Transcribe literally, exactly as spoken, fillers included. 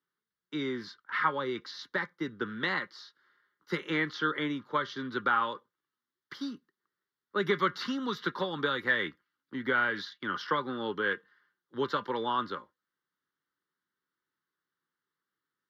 is how I expected the Mets to answer any questions about Pete. Like, if a team was to call and be like, hey, you guys, you know, struggling a little bit, what's up with Alonso?